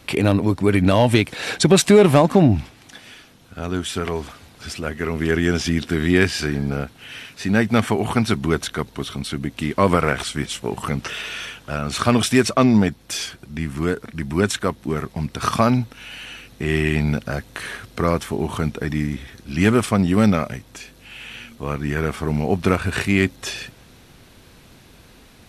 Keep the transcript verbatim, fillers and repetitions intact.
en dan ook oor die naweek. So pastoor, welkom. Hallo Cyril, het is lekker om weer eens hier te wees en uh, sien uit na vanoggend se boodskap. Ons gaan so 'n bietjie averegs wees vanoggend. Uh, ons gaan nog steeds aan met die, die boodskap oor om te gaan en ek praat vanoggend uit die lewe van Jona uit, waar die Here vir hom 'n opdrag gegee het